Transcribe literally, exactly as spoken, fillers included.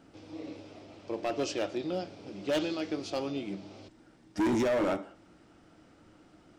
Προπατώσει Αθήνα, Γιάννενα και Θεσσαλονίκη. Την ίδια ώρα.